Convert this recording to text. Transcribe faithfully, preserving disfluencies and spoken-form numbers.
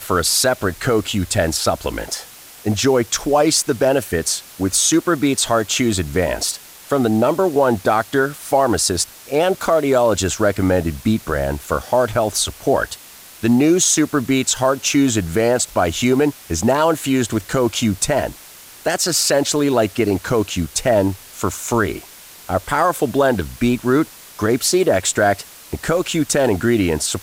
for a separate C O Q ten supplement. Enjoy twice the benefits with SuperBeets Heart Chews Advanced from the number one doctor, pharmacist, and cardiologist recommended beet brand for heart health support. The new SuperBeets Heart Chews Advanced by Human is now infused with C O Q ten. That's essentially like getting C O Q ten for free. Our powerful blend of beetroot, grapeseed extract, and C O Q ten ingredients